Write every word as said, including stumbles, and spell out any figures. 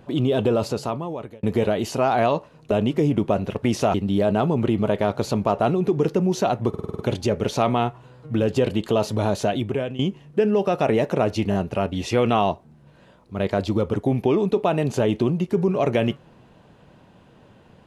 Ini adalah sesama warga negara Israel, menjalani kehidupan terpisah. Indiana memberi mereka kesempatan untuk bertemu saat bekerja bersama, belajar di kelas bahasa Ibrani, dan lokakarya kerajinan tradisional. Mereka juga berkumpul untuk panen zaitun di kebun organik